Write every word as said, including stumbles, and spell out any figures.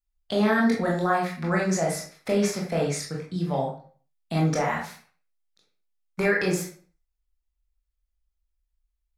and when life brings us face to face with evil and death. There is